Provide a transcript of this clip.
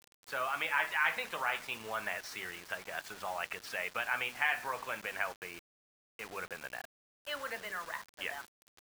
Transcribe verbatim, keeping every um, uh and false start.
So, I mean, I, I think the right team won that series, I guess, is all I could say. But, I mean, had Brooklyn been healthy, it would have been the Nets. It would have been a wrap for yeah. them.